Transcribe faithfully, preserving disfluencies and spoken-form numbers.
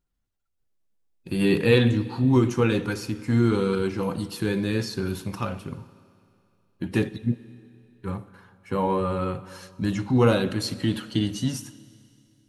Et elle, du coup, euh, tu vois, elle avait passé que euh, genre X E N S euh, central, tu vois. Et peut-être, tu vois. Genre, euh, mais du coup, voilà, elle passait que les trucs élitistes.